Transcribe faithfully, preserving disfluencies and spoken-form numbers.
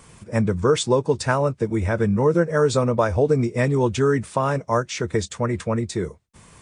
and diverse local talent that we have in Northern Arizona by holding the annual Juried Fine Art Showcase twenty twenty-two.